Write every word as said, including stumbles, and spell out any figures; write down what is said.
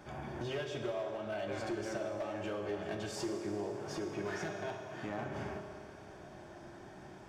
You guys should go out one night and just do a set of Bon Jovi and just see what people see what people say. Yeah.